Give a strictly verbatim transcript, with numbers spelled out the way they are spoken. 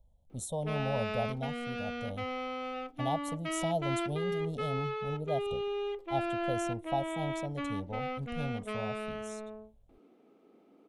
We saw no more of Daddy Matthew that day. An absolute silence reigned in the inn when we left it, after placing five francs on the table in payment for our feast.